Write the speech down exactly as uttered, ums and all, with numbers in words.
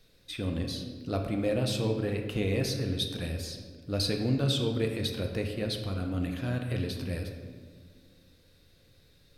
La primera sobre qué es el estrés, la segunda sobre estrategias para manejar el estrés.